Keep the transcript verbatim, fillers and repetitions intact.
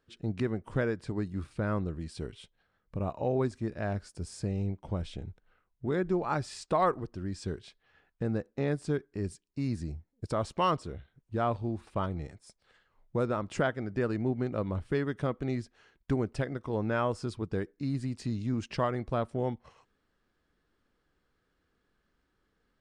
and giving credit to where you found the research, but I always get asked the same question. Where do I start with the research? And the answer is easy. It's our sponsor, Yahoo Finance. Whether I'm tracking the daily movement of my favorite companies, doing technical analysis with their easy-to-use charting platform,